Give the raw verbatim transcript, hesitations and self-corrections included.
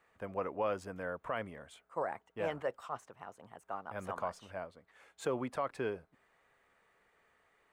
than what it was in their prime years. Correct. Yeah. And the cost of housing has gone up so much. And the cost of housing. So we talked to